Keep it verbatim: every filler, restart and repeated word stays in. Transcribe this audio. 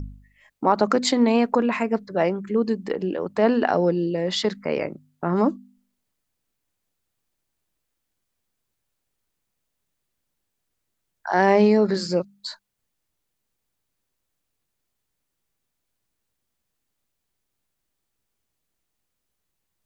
ما اعتقدش ان هي كل حاجة بتبقى included الاوتيل او الشركة يعني، فاهمة؟ ايوه بالظبط.